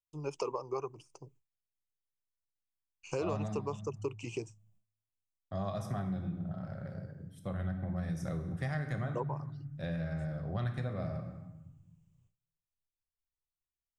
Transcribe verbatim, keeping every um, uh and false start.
نفطر بقى، نجرب الفطار. حلو، اه هنفطر بقى فطار انا تركي كده. اه اسمع ان ال- آه، الفطار هناك مميز قوي، وفي حاجه كمان. طبعا. آه وانا كده بقى